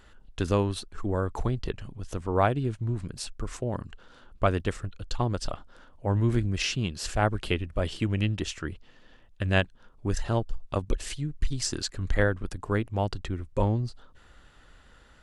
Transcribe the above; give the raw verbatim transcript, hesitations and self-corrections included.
to those who are acquainted with the variety of movements performed by the different automata or moving machines fabricated by human industry, and that, with help of but few pieces compared with the great multitude of bones,